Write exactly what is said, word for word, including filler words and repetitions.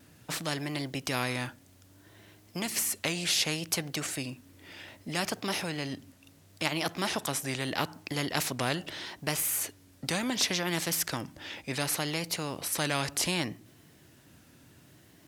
أفضل من البداية. نفس أي شيء تبدو فيه، لا تطمحوا لل يعني اطمحوا قصدي للأ... للأفضل، بس دائما شجعوا نفسكم. إذا صليتوا صلاتين